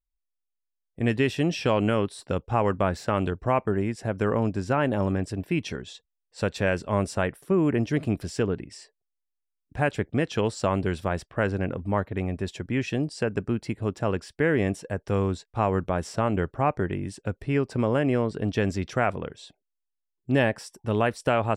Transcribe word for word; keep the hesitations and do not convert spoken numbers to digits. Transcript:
In addition, Shaw notes the Powered by Sonder properties have their own design elements and features, such as on-site food and drinking facilities. Patrick Mitchell, Sonder's Vice President of Marketing and Distribution, said the boutique hotel experience at those Powered by Sonder properties appealed to millennials and Gen Z travelers. Next, the lifestyle